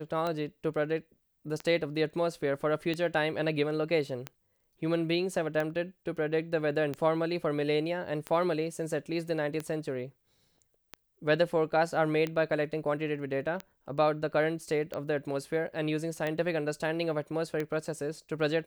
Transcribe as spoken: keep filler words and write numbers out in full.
technology to predict the state of the atmosphere for a future time and a given location. Human beings have attempted to predict the weather informally for millennia and formally since at least the nineteenth century. Weather forecasts are made by collecting quantitative data about the current state of the atmosphere and using scientific understanding of atmospheric processes to project